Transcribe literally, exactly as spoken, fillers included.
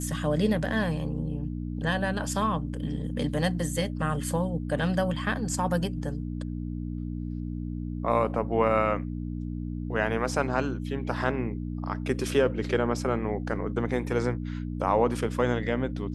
بس حوالينا بقى يعني، لا لا لا، صعب. ال- البنات بالذات مع الفاو والكلام ده والحقن صعبة جدا. اه طب و... ويعني مثلا هل في امتحان عكيتي فيه قبل كده مثلا وكان قدامك إن انت لازم تعوضي في الفاينل جامد